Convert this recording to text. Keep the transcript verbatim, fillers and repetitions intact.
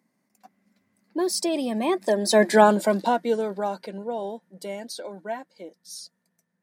Most stadium anthems are drawn from popular rock and roll, dance or rap hits.